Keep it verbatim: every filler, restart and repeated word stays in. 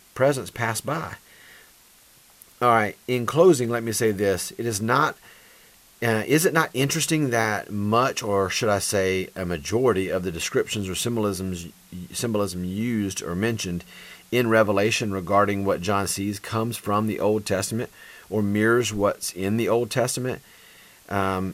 presence pass by. All right, in closing, let me say this. It is not, uh, is it not interesting that much, or should I say a majority, of the descriptions or symbolisms, symbolism used or mentioned in Revelation regarding what John sees comes from the Old Testament or mirrors what's in the Old Testament? Um,